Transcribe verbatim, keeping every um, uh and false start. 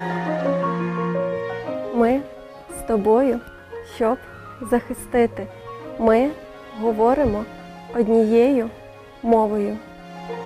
Ми з тобою, щоб захистити. Ми говоримо однією мовою.